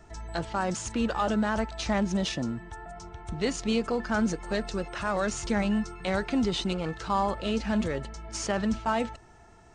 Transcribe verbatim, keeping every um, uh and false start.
A five-speed automatic transmission. This vehicle comes equipped with power steering, air conditioning and call eight hundred, seven five